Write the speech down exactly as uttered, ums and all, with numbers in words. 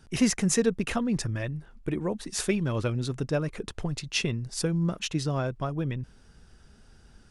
It is considered becoming to men, but it robs its female owners of the delicate pointed chin so much desired by women.